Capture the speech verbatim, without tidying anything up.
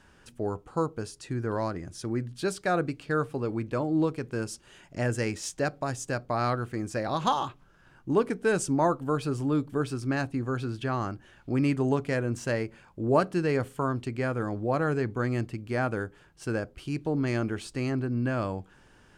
for a purpose to their audience. So we just got to be careful that we don't look at this as a step-by-step biography and say, aha, look at this, Mark versus Luke versus Matthew versus John. We need to look at it and say, what do they affirm together and what are they bringing together so that people may understand and know